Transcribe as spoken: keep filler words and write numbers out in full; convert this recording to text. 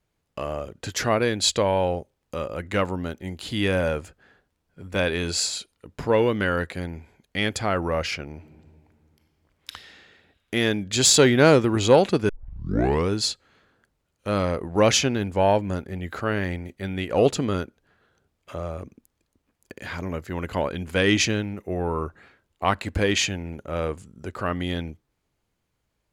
uh, to try to install a, a government in Kiev that is pro-American, anti-Russian. And just so you know, the result of this was uh, Russian involvement in Ukraine in the ultimate, uh, I don't know if you want to call it invasion or occupation of the Crimean